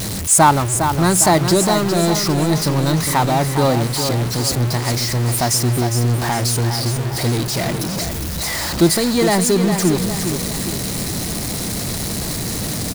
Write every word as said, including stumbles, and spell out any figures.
سلام سلام من سجادم و شما احتمالاً خبر دارید که قسمت هشتم فصل دوم پرسای رو پلی کردید. لطفاً یه لحظه رو تو